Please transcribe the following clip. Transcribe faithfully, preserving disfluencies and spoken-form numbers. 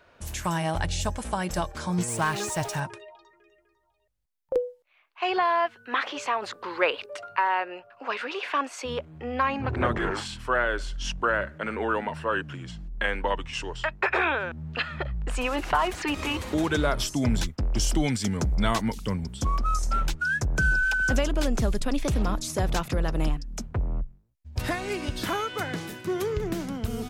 Trial at shopify.com slash setup. Hey love, Mackie sounds great. Um, oh, I really fancy nine McNuggets, fries, Sprite, and an Oreo McFlurry, please. And barbecue sauce. See you in five, sweetie. Order like Stormzy. The Stormzy meal, now at McDonald's. Available until the twenty-fifth of March, served after eleven a.m. Hey, it's Herbert. Mm-hmm.